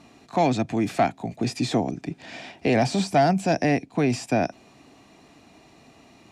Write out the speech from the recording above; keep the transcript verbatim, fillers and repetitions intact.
cosa poi fa con questi soldi? E la sostanza è questa: